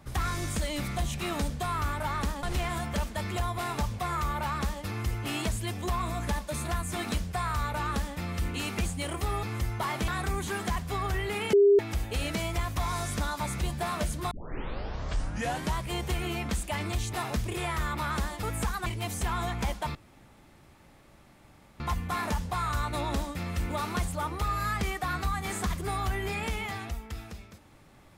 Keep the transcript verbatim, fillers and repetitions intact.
Танцы в точке удара, метров до клевого пара. И если плохо, то сразу гитара. И песни рву по наружу, как пули. И меня поздно воспиталась мать. Я, как и ты, бесконечно упряма. Пацан, мне все это по барабану. Ломать сломали, да но не согнули.